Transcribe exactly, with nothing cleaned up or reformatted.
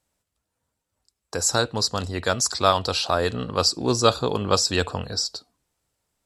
Deshalb muss man hier ganz klar unterscheiden, was Ursache und was Wirkung ist.